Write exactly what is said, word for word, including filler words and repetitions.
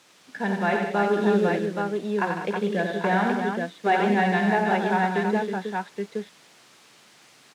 kann weit variieren. Achteckiger Stern, zwei ineinander verschachtelte